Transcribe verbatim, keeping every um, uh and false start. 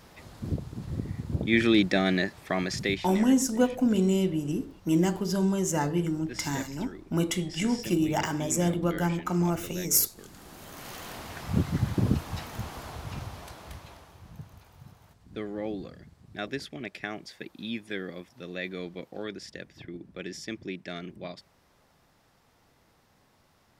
usually done from a stationary omwezi gwa kumi n'ebiri ng'ennaku z'omwezi abiri mu ttaano mwe tujjuukirira amazaalibwa ga Mukama waffe Yesu. The roller. Now this one accounts for either of the leg over or the step through, but is simply done whilst